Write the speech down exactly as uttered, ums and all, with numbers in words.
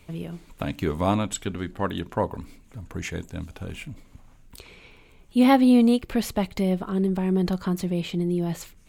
you. Thank you, Ivana. It's good to be part of your program. I appreciate the invitation. You have a unique perspective on environmental conservation in the U S